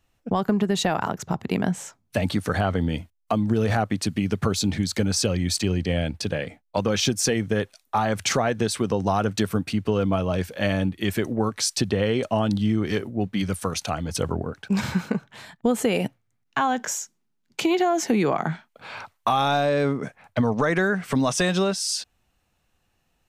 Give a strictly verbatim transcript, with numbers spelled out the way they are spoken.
Welcome to the show, Alex Pappademas. Thank you for having me. I'm really happy to be the person who's going to sell you Steely Dan today. Although I should say that I have tried this with a lot of different people in my life, and if it works today on you, it will be the first time it's ever worked. We'll see. Alex, can you tell us who you are? I am a writer from Los Angeles.